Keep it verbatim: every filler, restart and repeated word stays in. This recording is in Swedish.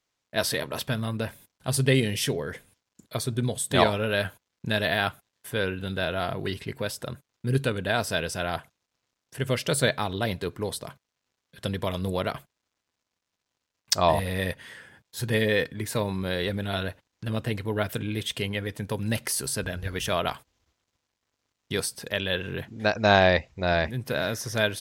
är så jävla spännande. Alltså det är ju en chore. Alltså du måste ja. göra det när det är för den där uh, weekly questen. Men utöver det så är det så här, för det första så är alla inte upplåsta, utan det är bara några. Ja. Eh, så det är liksom, jag menar, när man tänker på Wrath of the Lich King, jag vet inte om Nexus är den jag vill köra. Just, eller... Nej, nej. nej. Inte, alltså så här,